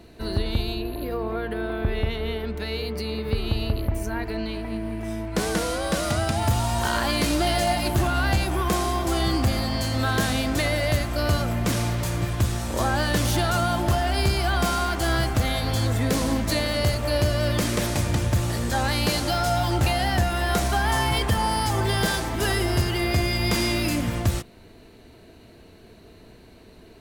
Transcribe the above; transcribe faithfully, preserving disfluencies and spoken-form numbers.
Ordering pay T V, it's agony. I may cry ruin in my makeup, wash away all the things you've taken, and I don't care if I don't look pretty.